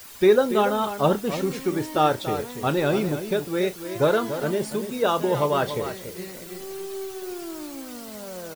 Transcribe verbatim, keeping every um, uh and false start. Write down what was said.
તેલંગાણા અર્ધશુષ્ક વિસ્તાર છે અને અહીં મુખ્યત્વે ગરમ અને સૂકી આબોહવા છે.